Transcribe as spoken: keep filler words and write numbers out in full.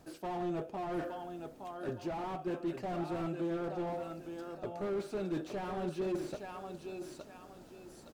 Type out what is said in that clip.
falling apart, falling apart, a job that becomes unbearable, a person that challenges, challenges,